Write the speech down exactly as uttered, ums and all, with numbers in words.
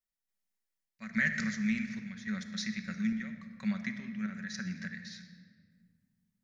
Permet resumir informació específica d'un lloc com a títol d'una adreça d'interès.